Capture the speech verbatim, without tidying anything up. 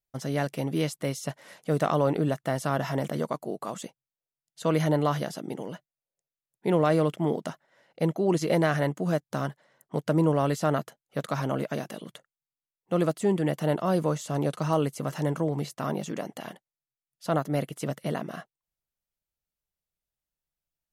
jälkeen viesteissä, joita aloin yllättäen saada häneltä joka kuukausi. Se oli hänen lahjansa minulle. Minulla ei ollut muuta. En kuulisi enää hänen puhettaan, mutta minulla oli sanat, jotka hän oli ajatellut. Ne olivat syntyneet hänen aivoissaan, jotka hallitsivat hänen ruumistaan ja sydäntään. Sanat merkitsivät elämää.